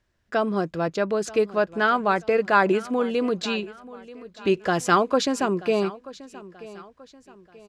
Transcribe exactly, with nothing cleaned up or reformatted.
एका म्हत्वाच्या बसकेक वतना वाटेर गाडीच मोडली म्हजी. पिकासांव कशें सामकें.